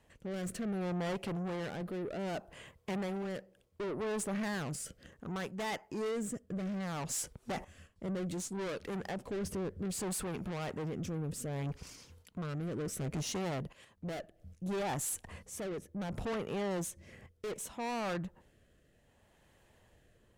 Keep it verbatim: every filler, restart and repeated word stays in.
the last time we were in Macon where I grew up, and they went, where's the house? I'm like, that is the house. That, and they just looked, and of course they're, they're so sweet and polite, they didn't dream of saying, Mommy, it looks like a shed. But yes, so it's, my point is, it's hard